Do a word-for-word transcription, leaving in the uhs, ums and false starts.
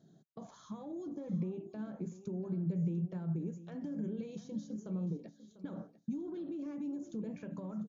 of how the data is stored in the database and the relationships among data. Now, you will be having a student record